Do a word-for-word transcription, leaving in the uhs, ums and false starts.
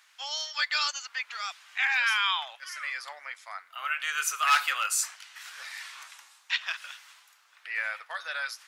Oh my god, there's a big drop. Ow! Destiny is only fun. I want to do this with Oculus. the uh, the part that has